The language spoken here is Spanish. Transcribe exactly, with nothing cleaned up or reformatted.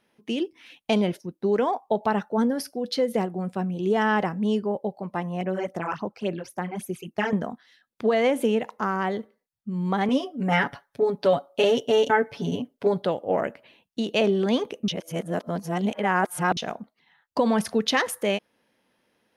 útil en el futuro o para cuando escuches de algún familiar, amigo o compañero de trabajo que lo está necesitando. Puedes ir al money map punto a a r p punto org y el link. Como escuchaste,